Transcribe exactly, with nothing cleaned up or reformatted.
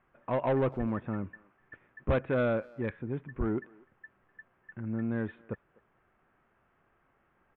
I'll, I'll look one more time. But, uh, yeah, so there's the Brute. And then there's the